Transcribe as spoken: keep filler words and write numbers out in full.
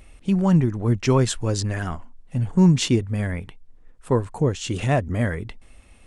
He wondered where Joyce was now, and whom she had married, for of course she had married.